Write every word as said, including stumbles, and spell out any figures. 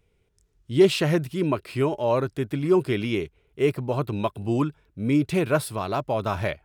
یہ شہد کی مکھیوں اور تتلیوں کے لیے ایک بہت مقبول میٹھے رس والا پودا ہے۔